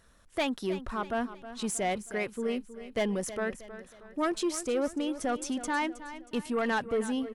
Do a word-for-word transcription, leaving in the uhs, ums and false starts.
"Thank you, Papa," she said gratefully, then whispered, "Won't you stay with me till tea time, if you are not busy?